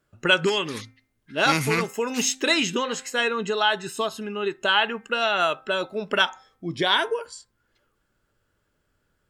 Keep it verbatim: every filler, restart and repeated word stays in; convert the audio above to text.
pra dono. Né? Uhum. Foram, foram uns três donos que saíram de lá de sócio minoritário pra, pra comprar o Jaguars,